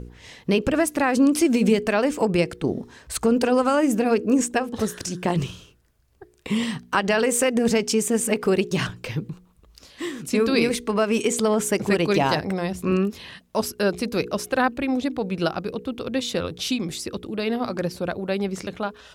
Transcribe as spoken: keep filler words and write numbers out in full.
Nejprve strážníci vyvětrali v objektu, zkontrolovali zdravotní stav postříkaný a dali se do řeči se sekuriťákem. Cituji. Mě už pobaví i slovo sekuriťák. Sekuriťák, no jasně. Mm. Os, cituji. Ostrá prý muže pobídla, aby odtud odešel, čímž si od údajného agresora údajně vyslechla